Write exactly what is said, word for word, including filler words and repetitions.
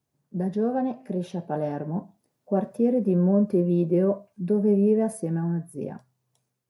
Da giovane cresce a Palermo, quartiere di Montevideo dove vive assieme a una zia.